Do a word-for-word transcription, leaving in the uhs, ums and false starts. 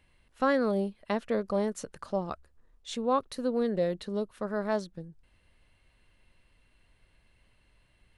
Finally, after a glance at the clock, she walked to the window to look for her husband.